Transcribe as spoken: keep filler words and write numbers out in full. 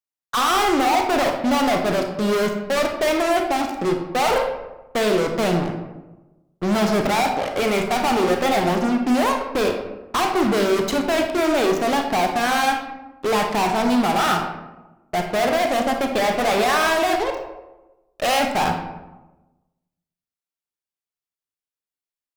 Ah, no, pero, no, no, pero si es por tema de constructor, te lo tengo. Nosotras en esta familia tenemos un tío que, ah, pues de hecho fue quien le hizo la casa, la casa a mi mamá. ¿Te acuerdas? Esa que queda por allá lejos. Esa.